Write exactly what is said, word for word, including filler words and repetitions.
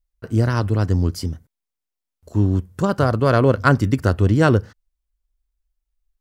era adulat de mulțime. Cu toată ardoarea lor antidictatorială,